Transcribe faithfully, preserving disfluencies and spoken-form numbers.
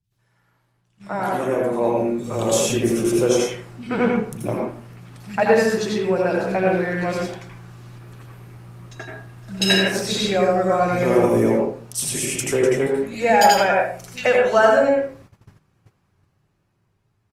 Um, I have one uh, sheet for the fish. No. I just did you one that's kind of weird one. And then it's sushi over on you. Uh, the old sushi tray trick? Yeah, but it wasn't